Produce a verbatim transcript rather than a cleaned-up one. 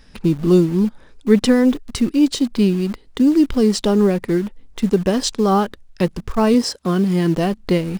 B. Bloom, returned to each deed duly placed on record to the best lot at the price on hand that day,